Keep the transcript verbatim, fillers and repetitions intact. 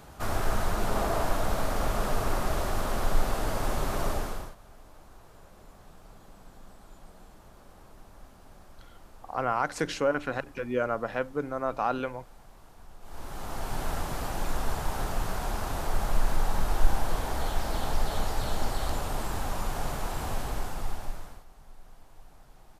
انا عكسك شويه في الحته دي، انا بحب ان انا اتعلم.